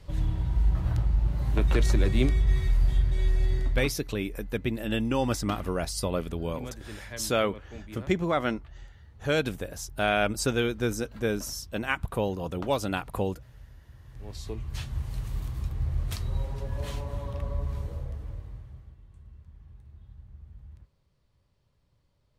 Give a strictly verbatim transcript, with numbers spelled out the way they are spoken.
الترس القديم. Basically, there have been an enormous amount of arrests all over the world. So, for people who haven't heard of this, um, so there, there's there's an app called, or there was an app called